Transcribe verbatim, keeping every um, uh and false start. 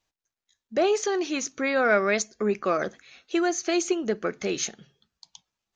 Based on his prior arrest record, he was facing deportation.